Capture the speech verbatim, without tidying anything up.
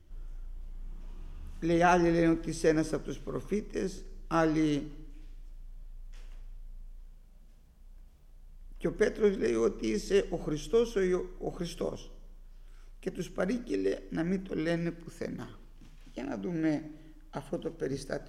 Λέει, άλλοι λένε ότι είσαι ένας από τους προφήτες, άλλοι. Και ο Πέτρος λέει ότι είσαι ο Χριστός, ο, ο Χριστός. Και τους παρήγγειλε να μην το λένε πουθενά. Για να δούμε αυτό το περιστατικό.